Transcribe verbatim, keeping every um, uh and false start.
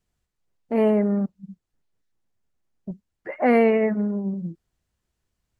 Em, em,